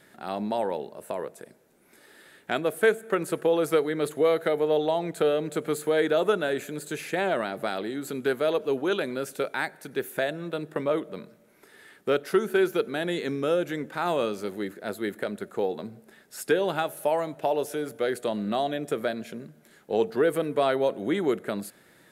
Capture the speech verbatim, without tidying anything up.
our moral authority. And the fifth principle is that we must work over the long term to persuade other nations to share our values and develop the willingness to act to defend and promote them. The truth is that many emerging powers, as we've, as we've come to call them, still have foreign policies based on non-intervention or driven by what we would consider